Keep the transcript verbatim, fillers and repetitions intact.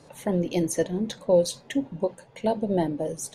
from the incident caused two book club members